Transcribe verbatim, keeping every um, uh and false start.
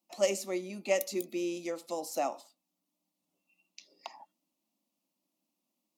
place where you get to be your full self?